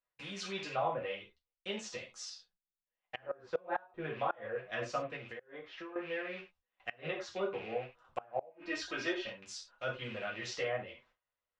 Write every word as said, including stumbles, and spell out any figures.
These we denominate instincts, and are so apt to admire as something very extraordinary and inexplicable by all the disquisitions of human understanding.